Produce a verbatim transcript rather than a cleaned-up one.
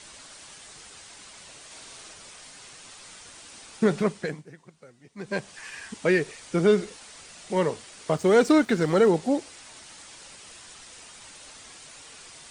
Otro pendejo también. Oye, entonces, bueno, pasó eso de que se muere Goku.